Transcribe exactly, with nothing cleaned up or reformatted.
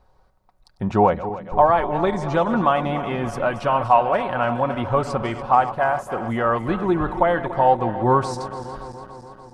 Enjoy. All right, well, ladies and gentlemen, my name is uh, John Holloway, and I'm one of the hosts of a podcast that we are legally required to call The Worst